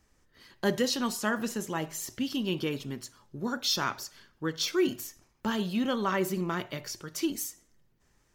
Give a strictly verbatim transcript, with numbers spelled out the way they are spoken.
Additional services like speaking engagements, workshops, retreats by utilizing my expertise.